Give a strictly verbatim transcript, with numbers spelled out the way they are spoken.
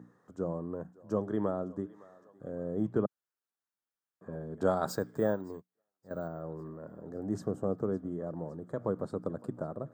John, John Grimaldi, eh, Ito, eh, già a sette anni era un grandissimo suonatore di armonica, poi è passato alla chitarra